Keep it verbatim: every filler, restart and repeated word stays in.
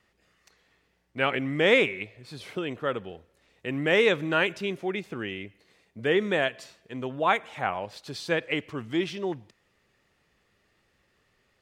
Now, in May, this is really incredible, in May of nineteen forty-three, they met in the White House to set a provisional